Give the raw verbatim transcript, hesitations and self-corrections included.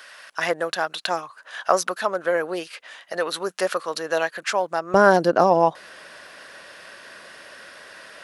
I had no time to talk. I was becoming very weak, and it was with difficulty that I controlled my mind at all.